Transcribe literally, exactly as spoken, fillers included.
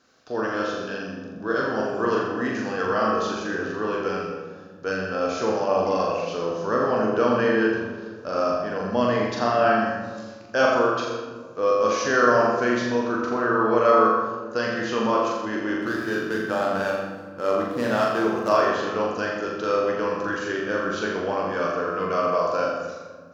supporting us, and, and everyone really regionally around us this year has really been been uh, showing a lot of love. So for everyone who donated, uh, you know, money, time, effort, uh, a share on Facebook or Twitter or whatever, thank you so much. We, we appreciate it big time, man. Uh, we cannot do it without you, so don't think that uh, we don't appreciate every single one of you out there. No doubt about that.